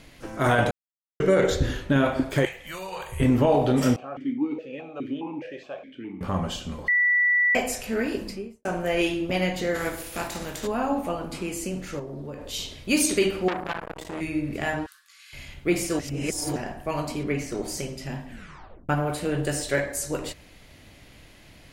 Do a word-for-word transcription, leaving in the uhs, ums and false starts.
and Burks. Now, Kate, you're involved in and currently working in the voluntary sector in Palmerston North. That's correct. Yes. I'm the manager of Whatongatua Volunteer Central, which used to be called Manawatu um, Resource uh, Volunteer Resource Centre. Manawatu districts, which